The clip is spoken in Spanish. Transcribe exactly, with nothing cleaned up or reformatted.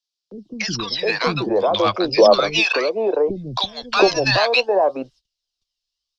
Es considerado junto a Francisco de Aguirre como padre de la